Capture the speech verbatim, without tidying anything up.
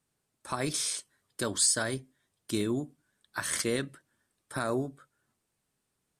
Paill, gawsai, giw, achub, pawb.